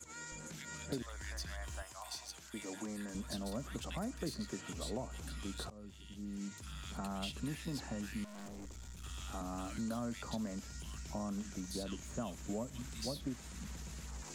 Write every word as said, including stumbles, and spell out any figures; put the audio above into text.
bigger win and, and all that, but I actually think this is a loss because the uh, Commission has made uh, no comment on the jab itself. What what this